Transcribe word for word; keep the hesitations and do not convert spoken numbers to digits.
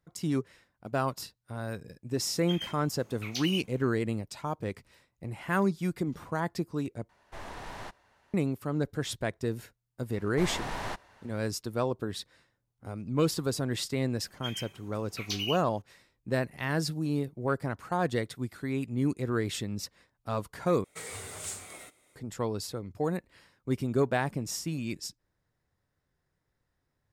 to you about uh, this same concept of reiterating a topic and how you can practically apply from the perspective of iteration. You know, as developers, um, most of us understand this concept relatively well, that as we work on a project, we create new iterations of code. Control is so important. We can go back and see